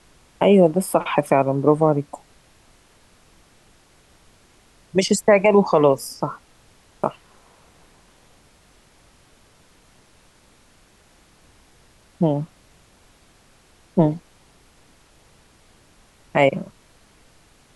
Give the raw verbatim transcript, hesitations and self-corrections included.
ايوه ده الصح فعلا، برافو عليكم. مش استعجال وخلاص، صح. صح. مم. مم. ايوه.